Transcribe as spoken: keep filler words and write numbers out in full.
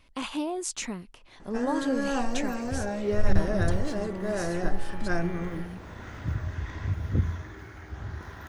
A hare's track. A lot of hare tracks.